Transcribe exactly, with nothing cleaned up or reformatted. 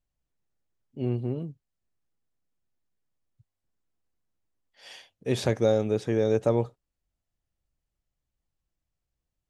Ujú. Exactamente, exactamente. Estamos.